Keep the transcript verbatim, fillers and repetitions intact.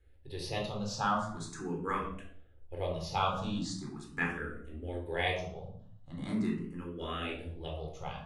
The descent on the south was too abrupt, but on the southeast it was better and more gradual, and ended in a wide, level track.